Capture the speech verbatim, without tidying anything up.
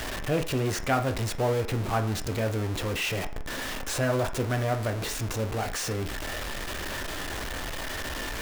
Hercules gathered his warrior companions together into a ship, sailed after many adventures into the Black Sea,